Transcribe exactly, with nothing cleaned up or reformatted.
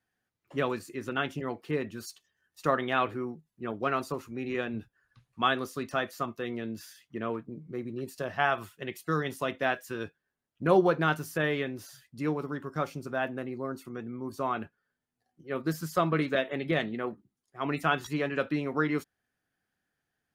you know, is, is a nineteen year old kid just starting out who, you know, went on social media and mindlessly typed something and, you know, maybe needs to have an experience like that to know what not to say and deal with the repercussions of that. And then he learns from it and moves on. You know, this is somebody that, and again, you know, how many times has he ended up being a radio